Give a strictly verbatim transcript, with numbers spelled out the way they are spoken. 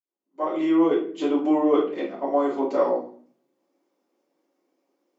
Bartley Road Jelebu Road and Amoy Hotel